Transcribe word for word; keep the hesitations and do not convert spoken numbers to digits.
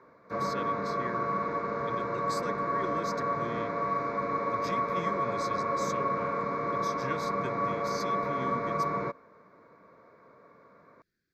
settings here, and it looks like realistically the G P U in this isn't so bad. It's just that the C P U gets